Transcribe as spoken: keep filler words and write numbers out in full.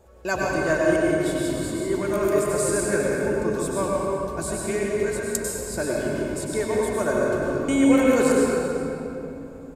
La botella de Jesús. Y bueno, está cerca del punto de spawn, así que pues sale bien. Así que vamos para allá. Y bueno, amigos,